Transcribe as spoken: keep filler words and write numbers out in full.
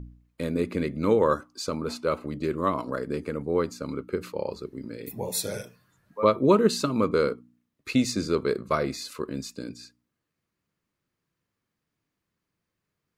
and they can ignore some of the stuff we did wrong, right? They can avoid some of the pitfalls that we made. Well said. But what are some of the pieces of advice, for instance,